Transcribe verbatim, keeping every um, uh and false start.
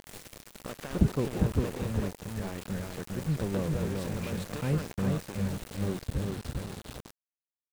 Typical orthodynamic diagrams are given below, showing type and modes.